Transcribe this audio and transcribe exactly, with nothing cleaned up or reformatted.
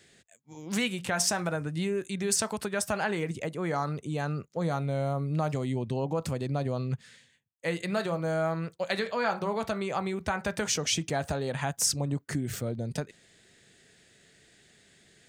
végig kell szenvedned egy időszakot, hogy aztán elérj egy olyan, ilyen, olyan ö, nagyon jó dolgot, vagy egy nagyon, egy, egy nagyon, ö, egy olyan dolgot, ami, ami után te tök sok sikert elérhetsz mondjuk külföldön. Tehát